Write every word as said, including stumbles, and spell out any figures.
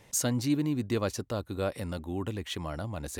സഞ്ജീവനി വിദ്യ വശത്താക്കുക എന്ന ഗൂഢലക്ഷ്യമാണ് മനസ്സിൽ.